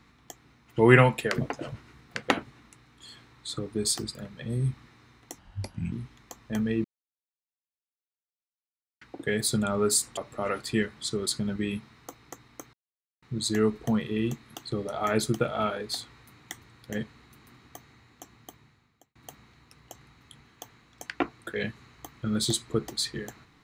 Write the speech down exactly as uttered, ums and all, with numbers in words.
But we don't care about that. Okay. So this is M A B, M A B. Okay, so now let's dot product here. So it's going to be zero point eight. So the eyes with the eyes, right? Okay, and let's just put this here.